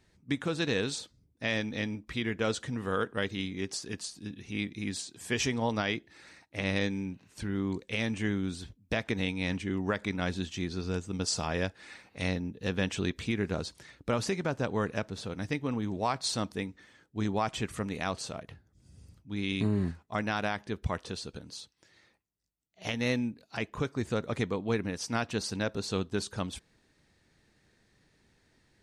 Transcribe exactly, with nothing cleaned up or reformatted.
because it is. And and Peter does convert, right? He it's it's he he's fishing all night, and through Andrew's beckoning, Andrew recognizes Jesus as the Messiah, and eventually Peter does. But I was thinking about that word episode, and I think when we watch something, we watch it from the outside. We mm. are not active participants. And then I quickly thought, okay, but wait a minute, it's not just an episode. This comes